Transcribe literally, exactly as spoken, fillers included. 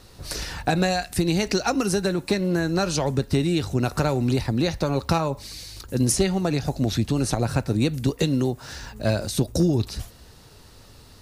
اما في نهايه الامر زاد لو كان نرجعوا بالتاريخ ونقراو مليح مليح تلقاو النساء هما اللي حكموا في تونس، على خاطر يبدو انه سقوط